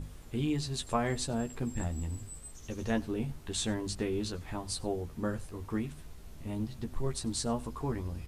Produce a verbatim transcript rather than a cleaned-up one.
He is his fireside companion, evidently discerns days of household mirth or grief, and deports himself accordingly.